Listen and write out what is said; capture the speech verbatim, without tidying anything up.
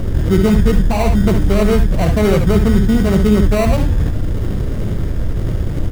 You can switch thousands of servers, uh, sorry, of virtual machines on a single server.